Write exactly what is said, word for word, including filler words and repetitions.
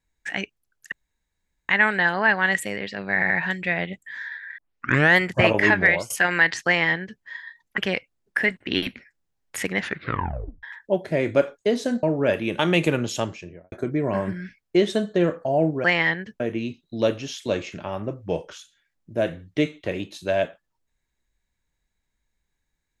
I I don't know. I want to say there's over a hundred, and they Probably cover more. so much land. Like it could be significant. Okay, but isn't already, and I'm making an assumption here, I could be wrong, Mhm. isn't there Land. already legislation on the books that dictates that